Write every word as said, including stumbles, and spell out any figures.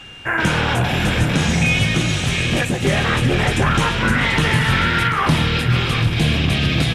It's again, I couldn't tell